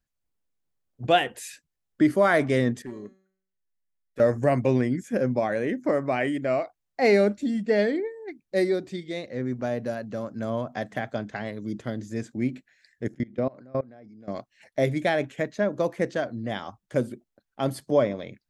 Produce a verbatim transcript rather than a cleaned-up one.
But before I get into the rumblings and barley for my, you know, A O T game, A O T game, everybody that don't know, Attack on Titan returns this week. If you don't know, now you know. And if you gotta catch up, go catch up now, because I'm spoiling.